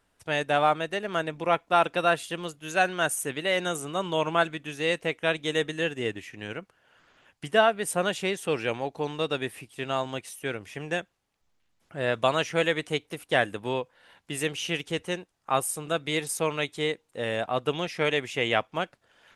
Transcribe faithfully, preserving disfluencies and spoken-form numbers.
Etmeye devam edelim. Hani Burak'la arkadaşlığımız düzelmezse bile en azından normal bir düzeye tekrar gelebilir diye düşünüyorum. Bir daha bir sana şey soracağım. O konuda da bir fikrini almak istiyorum. Şimdi e, bana şöyle bir teklif geldi. Bu bizim şirketin aslında bir sonraki e, adımı şöyle bir şey yapmak.